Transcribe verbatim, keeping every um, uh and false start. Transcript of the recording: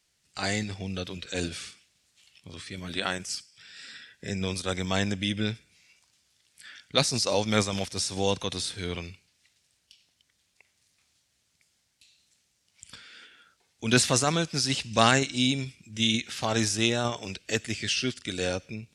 hundertelf. Also viermal die Eins in unserer Gemeindebibel. Lasst uns aufmerksam auf das Wort Gottes hören. Und es versammelten sich bei ihm die Pharisäer und etliche Schriftgelehrten